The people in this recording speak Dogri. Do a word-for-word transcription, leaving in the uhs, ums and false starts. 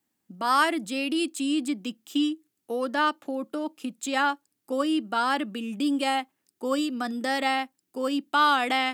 बाह्‌र जेह्ड़ी चीज दिक्खी ओह्दा फोटो खिच्चेआ कोई बाह्‌र बिल्डिंग ऐ कोई मंदर ऐ कोई प्हाड़ ऐ